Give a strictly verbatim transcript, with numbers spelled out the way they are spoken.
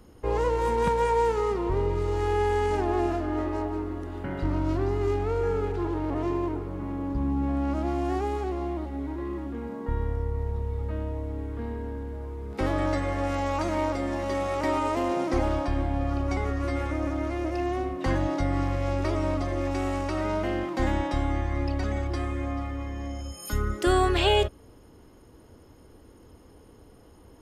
तुम्हें